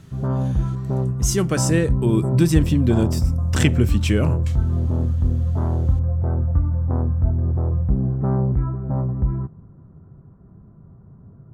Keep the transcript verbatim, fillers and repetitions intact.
Et si on passait au deuxième film de notre triple feature.